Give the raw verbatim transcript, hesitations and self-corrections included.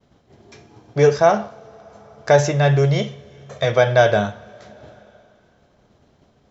Milkha, Kasinadhuni and Vandana.